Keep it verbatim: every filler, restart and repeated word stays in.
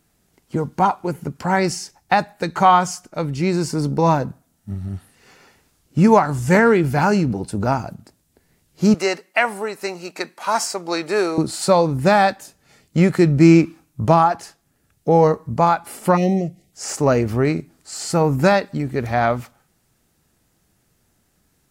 You're bought with the price at the cost of Jesus' blood. Mm-hmm. You are very valuable to God. He did everything he could possibly do so that you could be bought or bought from slavery, so that you could have